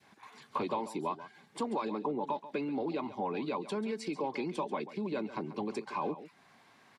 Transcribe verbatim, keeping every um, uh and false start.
佢當時話：中華人民共和國並冇任何理由將呢一次過境作為挑釁行動嘅藉口。